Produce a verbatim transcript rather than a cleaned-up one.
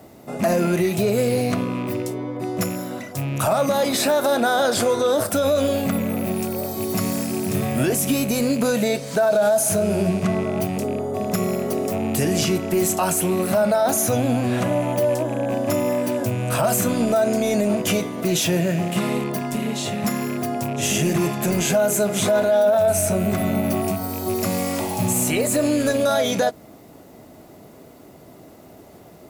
Әуреге қалайша ғана жолықтың, өзгеден бөлек дарасың, тіл жетпес асыл ғанасың. Қасымнан менің кетпеші, жүректің жазып жарасын. Сезімнің айда